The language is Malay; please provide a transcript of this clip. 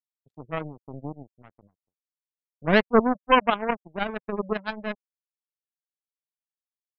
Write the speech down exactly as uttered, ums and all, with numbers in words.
usahanya sendiri semata-mata. Mereka lupa bahawa segala kelebihan dan